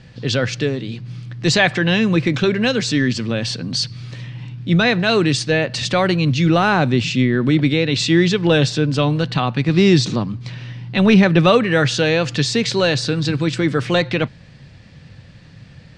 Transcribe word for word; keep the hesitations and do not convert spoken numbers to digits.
is our study. This afternoon, we conclude another series of lessons. You may have noticed that starting in July this year, we began a series of lessons on the topic of Islam. And we have devoted ourselves to six lessons in which we've reflected